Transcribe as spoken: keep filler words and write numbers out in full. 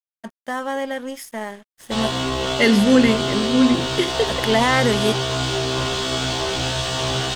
mataba de la risa. Se mataba. El bullying, el bullying. Claro, y